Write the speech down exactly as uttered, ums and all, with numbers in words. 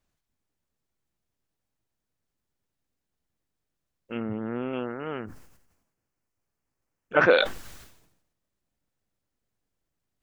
อืมก็คือ